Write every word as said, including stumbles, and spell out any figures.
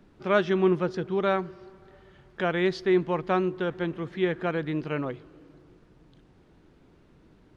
Tragem învățătura care este importantă pentru fiecare dintre noi.